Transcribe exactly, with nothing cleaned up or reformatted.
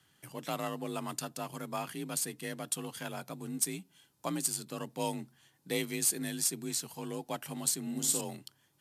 go tla rarabolla mathata gore baagi ba seke ba thologela ka bontsi kwa metsesetoropong. Davis e ne le sebui segolo kwa tlhomosemmusong.